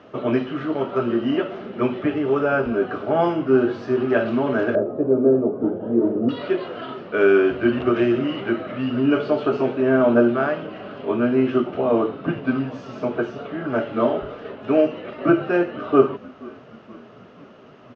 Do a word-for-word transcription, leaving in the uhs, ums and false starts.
On est toujours en train de les lire. Donc Perry Rhodan, grande série allemande, un phénomène on peut dire unique, euh, de librairie depuis mille neuf cent soixante et un en Allemagne. On en est, je crois, à plus de deux mille six cents fascicules maintenant. Donc peut-être